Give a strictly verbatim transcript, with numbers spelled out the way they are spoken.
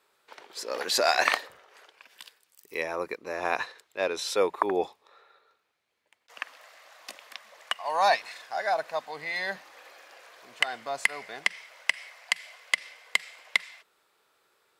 This other side. Yeah, look at that. That is so cool. All right, I got a couple here. I'm gonna try and bust open.